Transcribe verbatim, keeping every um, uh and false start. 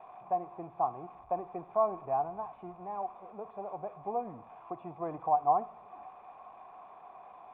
then it's been sunny, then it's been thrown down, and actually now it looks a little bit blue, which is really quite nice.